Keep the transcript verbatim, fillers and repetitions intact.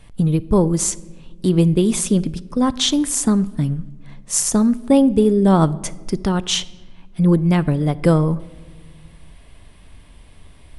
In repose, even they seemed to be clutching something, something they loved to touch and would never let go.